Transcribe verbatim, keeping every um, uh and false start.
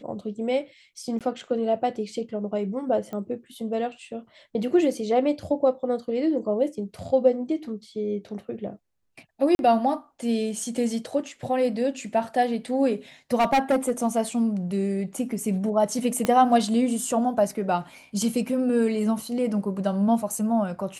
entre guillemets. Si une fois que je connais la pâte et que je sais que l'endroit est bon, bah, c'est un peu plus une valeur sûre. Mais du coup, je sais jamais trop quoi prendre entre les deux. Donc en vrai, c'est une trop bonne idée ton petit ton truc là. Ah oui, bah au moins, t'es, si t'hésites trop, tu prends les deux, tu partages et tout, et t'auras pas peut-être cette sensation de, tu sais, que c'est bourratif, et cetera. Moi, je l'ai eu juste sûrement parce que bah j'ai fait que me les enfiler, donc au bout d'un moment, forcément, euh, quand tu